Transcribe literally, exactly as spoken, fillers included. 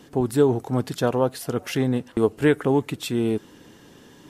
پوځي او حکومتي چارواکي سره کښېني، یو پرېکړه وکړي چې